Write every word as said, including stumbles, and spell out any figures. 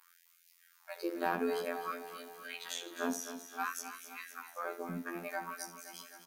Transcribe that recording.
Mit dem dadurch erfolgenden britischen Pass sind quasi die Zielverfolgung einigermaßen sicher.